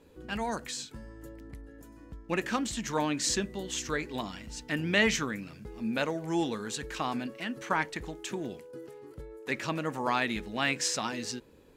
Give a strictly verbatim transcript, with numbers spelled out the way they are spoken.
and arcs. When it comes to drawing simple, straight lines and measuring them, a metal ruler is a common and practical tool. They come in a variety of lengths, sizes,